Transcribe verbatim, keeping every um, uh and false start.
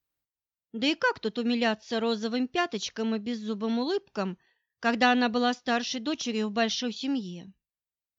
Да и как тут умиляться розовым пяточкам и беззубым улыбкам, когда она была старшей дочерью в большой семье?